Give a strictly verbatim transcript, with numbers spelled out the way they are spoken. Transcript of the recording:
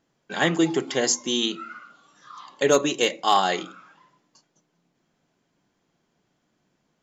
I'm going to test the Adobe A I